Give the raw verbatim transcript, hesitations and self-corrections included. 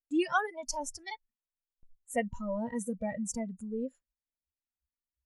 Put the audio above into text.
Do you own a New Testament?" said Paula as the Bretton started to leave.